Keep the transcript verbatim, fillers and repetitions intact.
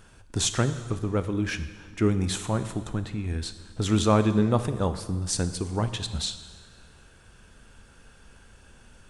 The strength of the revolution during these frightful twenty years has resided in nothing else than the sense of righteousness.